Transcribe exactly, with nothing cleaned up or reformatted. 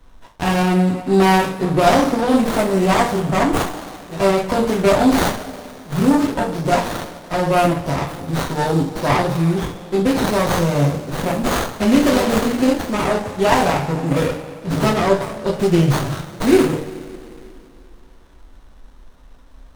Um, maar wel gewoon in familiaal verband uh, komt er bij ons vroeg op de dag al warm op tafel. Dus gewoon twaalf uur, een beetje zoals uh, Frans. En niet alleen op het weekend, maar ook ja, ja, het kan ook op de dinsdag.